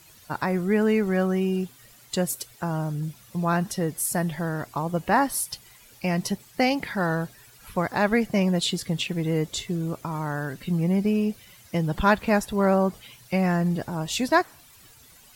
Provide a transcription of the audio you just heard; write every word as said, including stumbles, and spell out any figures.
I really, really just um, want to send her all the best and to thank her for everything that she's contributed to our community in the podcast world. And uh, she's not